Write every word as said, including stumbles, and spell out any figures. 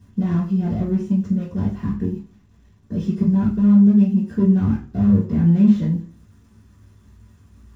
Now he had everything to make life happy. But he could not go on living. He could not. Oh, damnation.